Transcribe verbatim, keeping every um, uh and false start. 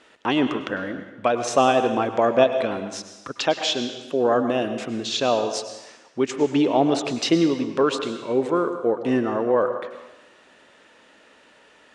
I am preparing, by the side of my barbette guns, protection for our men from the shells, which will be almost continually bursting over or in our work.